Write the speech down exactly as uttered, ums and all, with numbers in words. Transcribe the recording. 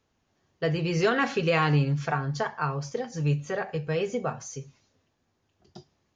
La divisione ha filiali in Francia, Austria, Svizzera e Paesi Bassi.